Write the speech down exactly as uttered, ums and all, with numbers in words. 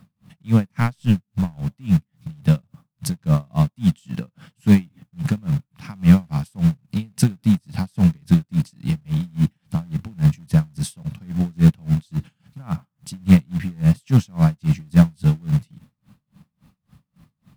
因为它是锚定你的这个呃地址的，所以你根本它没办法送，因为这个地址它送给这个地址也没意义，然后也不能去这样子送推播这些通知。那今天 E P N S 就是要来解决这样子的问题。